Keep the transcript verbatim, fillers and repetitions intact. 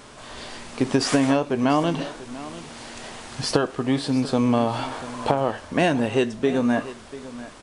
get this thing up and mounted and start producing some uh, power. Man, the head's big on that.